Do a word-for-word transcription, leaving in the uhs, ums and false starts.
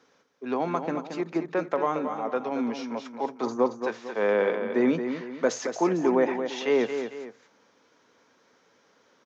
اللي هم كانوا كتير جدا طبعا، عددهم مش مذكور بالظبط في قدامي، بس كل واحد شاف